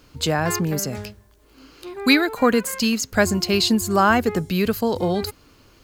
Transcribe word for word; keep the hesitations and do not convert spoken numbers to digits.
Jazz music. We recorded Steve's presentations live at the beautiful old